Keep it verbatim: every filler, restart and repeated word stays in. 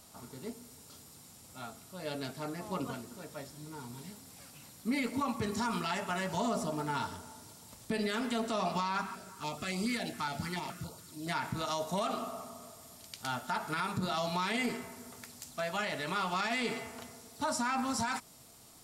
จะดิเคยอันนั้นท่านให้คนท่านเคยไปสมณะมาแล้วมีความเป็นถ้ำหลายปานบ่สมณะเป็นยังจังต้องว่าไปเฮียนป่าพญาญาติเพื่อเอาคนตัดน้ำเพื่อเอาไม้ไปไว้ได้มาไว้ภาษาภาษา